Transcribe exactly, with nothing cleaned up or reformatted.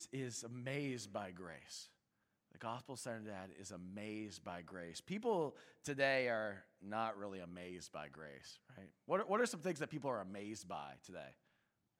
is amazed by grace. The gospel-centered dad is amazed by grace. People today are not really amazed by grace, right? What are, what are some things that people are amazed by today?